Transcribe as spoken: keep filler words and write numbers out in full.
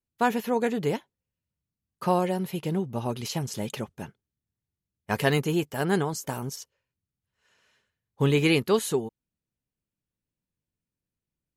Varför frågar du det? Karen fick en obehaglig känsla i kroppen. Jag kan inte hitta henne någonstans. Hon ligger inte och så.